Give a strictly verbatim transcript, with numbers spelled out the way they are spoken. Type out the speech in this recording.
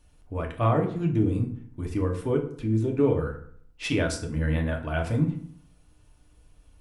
"What are you doing with your foot through the door?" she asked the marionette, laughing.